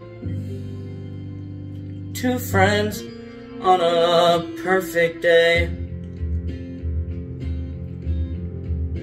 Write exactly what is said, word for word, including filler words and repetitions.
Two friends on a perfect day.